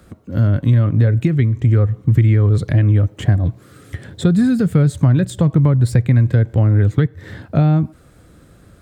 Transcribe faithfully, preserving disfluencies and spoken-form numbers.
uh, you know, they're giving to your videos and your channel. So this is the first point. Let's talk about the second and third point real quick. Uh,